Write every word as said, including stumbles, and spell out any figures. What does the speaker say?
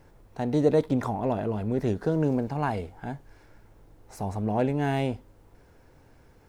แทนที่จะได้กินของอร่อยอร่อยมือถือเครื่องนึงมันเท่าไหร่ฮะสองสามร้อยหรือไง